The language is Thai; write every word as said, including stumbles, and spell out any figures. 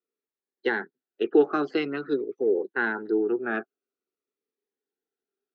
อย่างไอ้พวกเข้าเส้นก็คือ โอ้โฮ ตามดูทุกนัด